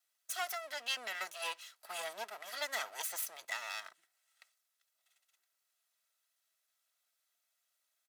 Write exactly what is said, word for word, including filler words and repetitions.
서정적인 멜로디에 고향의 봄이 흘러나오고 있었습니다.